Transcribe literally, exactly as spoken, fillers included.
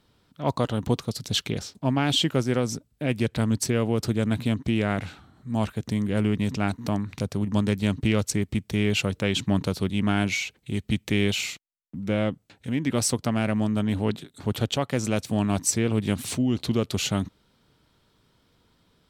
akartam egy podcastot, és kész. A másik azért az egyértelmű cél volt, hogy ennek ilyen pé er marketing előnyét láttam, tehát úgymond egy ilyen piacépítés, ahogy te is mondtad, hogy imázsépítés, de én mindig azt szoktam erre mondani, hogy hogyha csak ez lett volna a cél, hogy ilyen full tudatosan